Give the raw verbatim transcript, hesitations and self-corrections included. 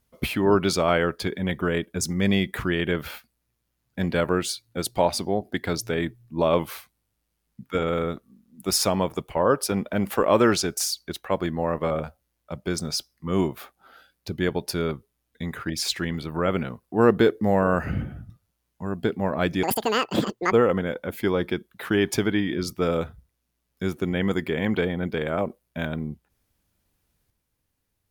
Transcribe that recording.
pure desire to integrate as many creative endeavors as possible because they love the the sum of the parts. And and for others, it's it's probably more of a, a business move to be able to increase streams of revenue. We're a bit more we're a bit more idealistic than that. I mean, I feel like it creativity is the is the name of the game day in and day out. And